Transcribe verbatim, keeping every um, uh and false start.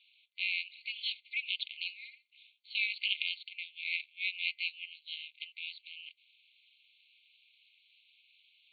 Um, you can live pretty much anywhere. So you're just gonna ask, you know, why why might they want to live in Bozeman?